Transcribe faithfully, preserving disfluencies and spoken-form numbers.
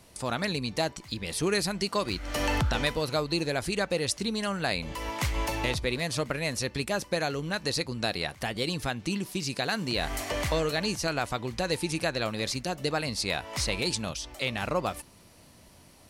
forament limitat i mesures anti-Covid. També pots gaudir de la fira per streaming online. Experiments sorprenents explicats per alumnat de secundària. Taller infantil Fisicalàndia. Organitza la Facultat de Física de la Universitat de València. Segueix-nos en arroba